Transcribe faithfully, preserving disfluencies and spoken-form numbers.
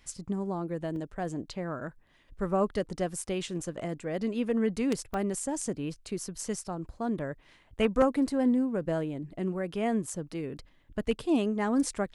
no longer than the present terror, provoked at the devastations of Edred and even reduced by necessity to subsist on plunder, they broke into a new rebellion and were again subdued. But the king now instructed